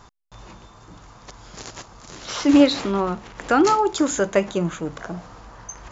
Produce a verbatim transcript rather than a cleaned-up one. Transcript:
смешно кто научился таким шуткам